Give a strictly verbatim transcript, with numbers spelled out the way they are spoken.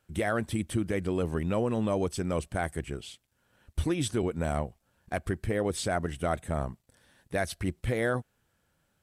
Guaranteed two-day delivery. No one will know what's in those packages. Please do it now at prepare with savage dot com. That's prepare